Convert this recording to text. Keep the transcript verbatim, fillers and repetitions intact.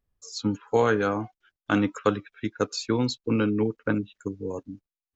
zum Vorjahr eine Qualifikationsrunde notwendig geworden.